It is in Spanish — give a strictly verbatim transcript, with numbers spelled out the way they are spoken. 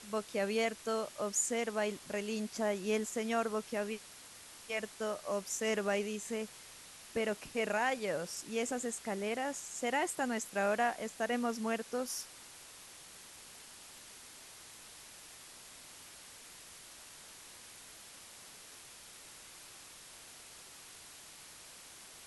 boquiabierto observa y relincha, y el señor boquiabierto observa y dice, pero qué rayos, ¿y esas escaleras? ¿Será esta nuestra hora? ¿Estaremos muertos?